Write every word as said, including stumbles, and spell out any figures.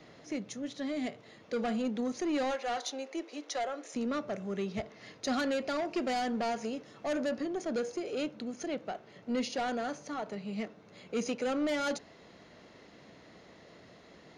से जूझ रहे हैं, तो वहीं दूसरी ओर राजनीति भी चरम सीमा पर हो रही है, जहां नेताओं की बयानबाजी और विभिन्न सदस्य एक दूसरे पर निशाना साध रहे हैं। इसी क्रम में आज